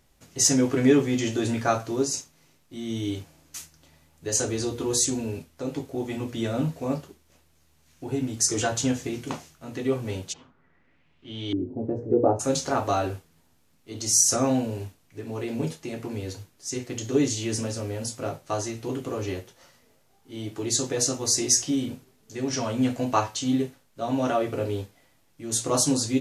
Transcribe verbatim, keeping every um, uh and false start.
Esse é meu primeiro vídeo de dois mil e quatorze e dessa vez eu trouxe um tanto cover no piano quanto o remix que eu já tinha feito anteriormente. E confesso que deu bastante trabalho. Edição, demorei muito tempo mesmo, cerca de dois dias mais ou menos para fazer todo o projeto. E por isso eu peço a vocês que dê um joinha, compartilha, dá uma moral aí pra mim. E os próximos vídeos